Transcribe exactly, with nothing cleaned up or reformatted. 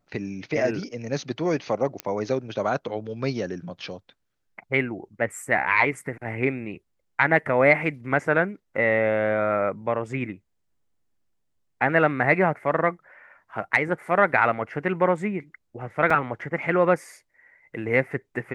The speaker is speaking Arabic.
في الفئه حلو. دي ان الناس بتوعه يتفرجوا، فهو يزود متابعات عموميه للماتشات. حلو، بس عايز تفهمني، انا كواحد مثلا آه، برازيلي، انا لما هاجي هتفرج، ه- عايز اتفرج على ماتشات البرازيل، وهتفرج على الماتشات الحلوه بس، اللي هي في الت- في